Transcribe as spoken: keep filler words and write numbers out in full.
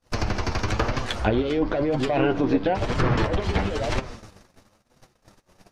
Ahí hay un camión para resucitar.